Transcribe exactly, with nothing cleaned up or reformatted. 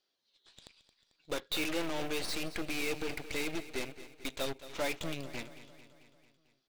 But children always seem to be able to play with them without frightening them.